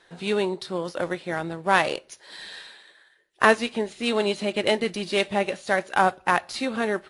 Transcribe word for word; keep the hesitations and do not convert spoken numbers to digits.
viewing tools over here on the right. As you can see, when you take it into D J Peg, it starts up at two hundred